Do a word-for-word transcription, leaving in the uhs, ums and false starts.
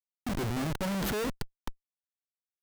with one point four.